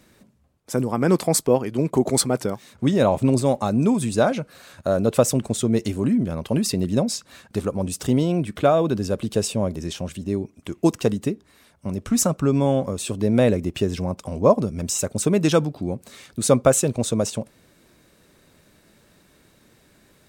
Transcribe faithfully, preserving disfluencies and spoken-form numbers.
Ça nous ramène au transport et donc aux consommateurs. Oui, alors venons-en à nos usages. Euh, notre façon de consommer évolue, bien entendu, c'est une évidence. Développement du streaming, du cloud, des applications avec des échanges vidéo de haute qualité. On n'est plus simplement euh, sur des mails avec des pièces jointes en Word, même si ça consommait déjà beaucoup. Hein. Nous sommes passés à une consommation